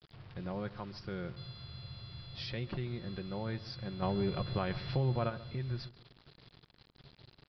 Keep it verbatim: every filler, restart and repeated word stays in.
And now it comes the shaking and the noise, and now we'll apply full water in this